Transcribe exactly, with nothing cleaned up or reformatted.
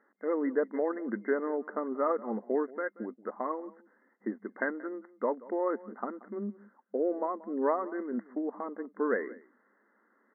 Early that morning, the general comes out on horseback with the hounds, his dependents, dog boys, and huntsmen, all mounting round him in full hunting parade.